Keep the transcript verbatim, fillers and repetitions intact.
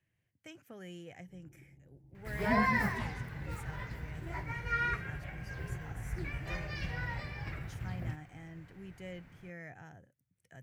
Thankfully, I think we're in a South Korea, China, and we did hear uh,